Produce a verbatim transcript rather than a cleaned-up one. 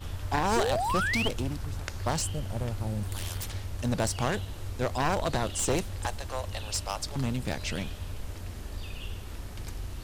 all at fifty to eighty percent less than other high-end brands. And the best part? They're all about safe, ethical, and responsible manufacturing.